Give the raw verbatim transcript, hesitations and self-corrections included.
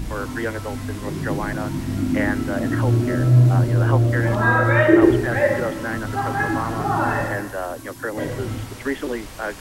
for, for young adults in North Carolina and uh, and healthcare. Uh, you know, the healthcare act uh, was passed in two thousand nine under President Obama, and uh, you know, currently it was, it's recently uh,